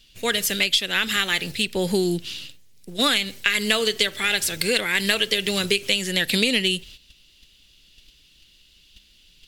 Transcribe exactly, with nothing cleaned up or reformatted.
important to make sure that I'm highlighting people who, one, I know that their products are good, or I know that they're doing big things in their community.